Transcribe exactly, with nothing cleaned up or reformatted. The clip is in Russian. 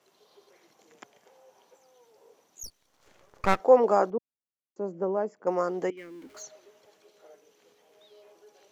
в каком году создалась команда яндекс